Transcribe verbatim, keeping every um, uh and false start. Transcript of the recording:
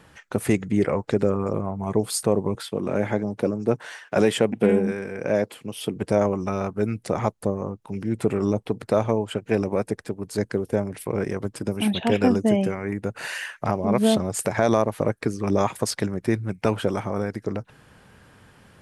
كافيه كبير او كده معروف، ستاربكس ولا اي حاجه من الكلام ده، الاقي شاب مم. آه، قاعد في نص البتاع، ولا بنت حاطه كمبيوتر اللابتوب بتاعها وشغاله بقى تكتب وتذاكر وتعمل. ف... يا بنتي ده مش مش مكان عارفة اللي انت ازاي. بتعمليه ده. انا ما اعرفش، انا بالظبط. استحاله اعرف اركز ولا احفظ كلمتين من الدوشه اللي حواليا دي كلها.